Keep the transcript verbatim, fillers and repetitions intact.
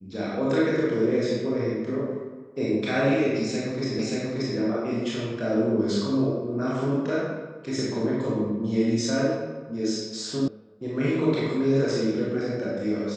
Ya, otra que te podría decir, por ejemplo, en Cali existe algo que se llama, algo que se llama el chontaduro. Es como una fruta que se come con miel y sal y es su. ¿Y en México qué comidas así representativas?